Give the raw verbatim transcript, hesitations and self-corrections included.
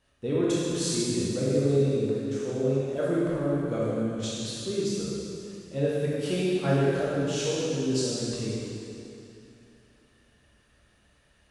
They were to proceed in regulating and controlling every part of government which displeased them, and if the king either cut them short in this undertaking,